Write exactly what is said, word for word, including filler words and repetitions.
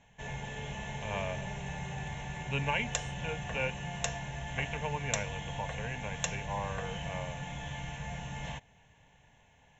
Uh, the knights that, that make their home on the island, the Fossarian Knights, they are uh,